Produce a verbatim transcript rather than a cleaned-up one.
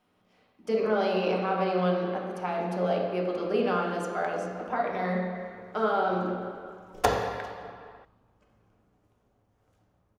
didn't really have anyone at the time to like be able to lean on as far as a partner. Um,